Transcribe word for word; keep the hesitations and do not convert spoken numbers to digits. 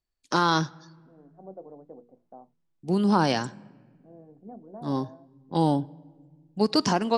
아, 음, 한 번도 물어보지 못했어. 문화야. 음, 그냥 어, 문화야. 어. 뭐 또 다른 거